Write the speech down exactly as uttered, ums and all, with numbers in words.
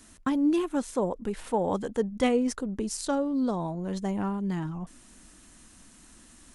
I never thought before that the days could be so long as they are now.